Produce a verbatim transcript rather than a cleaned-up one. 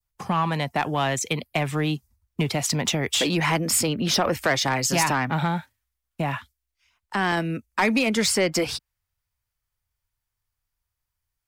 prominent that was in every New Testament church. But you hadn't seen, you saw it with fresh eyes this yeah, time. Uh-huh. Yeah. Um, I'd be interested to hear